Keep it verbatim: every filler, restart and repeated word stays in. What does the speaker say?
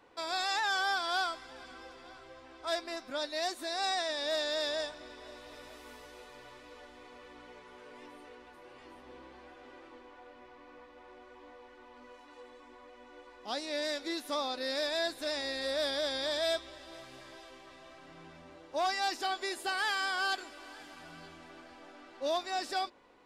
Ai mi proleze ai visoreze o yaşam visar o yaşam